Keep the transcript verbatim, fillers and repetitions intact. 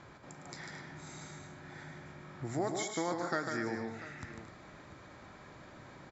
Вот что отходил.